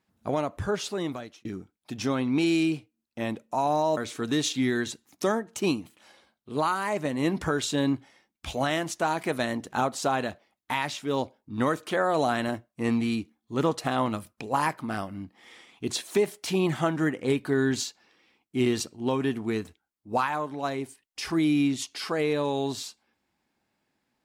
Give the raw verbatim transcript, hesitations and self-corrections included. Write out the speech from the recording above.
I want to personally invite you to join me and all others for this year's thirteenth live and in-person Plan Stock event outside of Asheville, North Carolina, in the little town of Black Mountain. It's fifteen hundred acres, is loaded with wildlife, trees, trails,